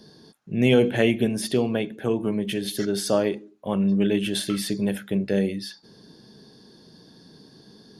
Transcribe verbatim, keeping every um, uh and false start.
Neo-pagans still make pilgrimages to the site on religiously significant days.